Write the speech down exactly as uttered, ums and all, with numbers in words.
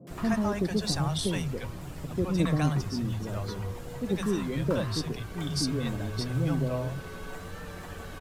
看到一个就想要睡一个。我听了刚刚的解释，你也知道说，这个字原本是给异性恋男生用的哦。